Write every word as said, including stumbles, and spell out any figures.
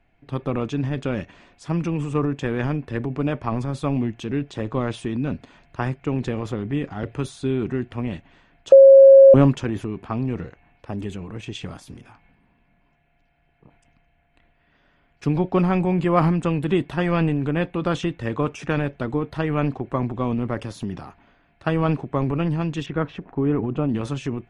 더 떨어진 해저에 삼중수소를 제외한 대부분의 방사성 물질을 제거할 수 있는 다핵종 제거 설비 알프스를 통해 오염 처리수 방류를 단계적으로 실시해왔습니다. 중국군 항공기와 함정들이 타이완 인근에 또다시 대거 출현했다고 타이완 국방부가 오늘 밝혔습니다. 타이완 국방부는 현지 시각 십구일 오전 여섯 시부터